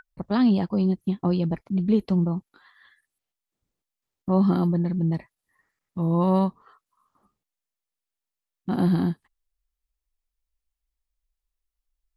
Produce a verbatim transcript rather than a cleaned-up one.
Pelangi aku ingatnya. Oh iya berarti di Belitung dong. Oh heeh, bener-bener. Oh heeh, heeh.